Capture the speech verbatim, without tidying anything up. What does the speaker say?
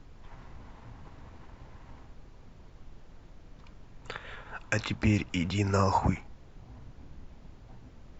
а теперь иди нахуй